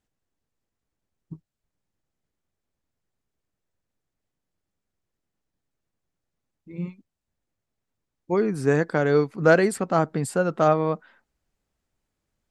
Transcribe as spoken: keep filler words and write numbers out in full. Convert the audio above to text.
Sim. Pois é, cara, eu, não era isso que eu tava pensando, eu tava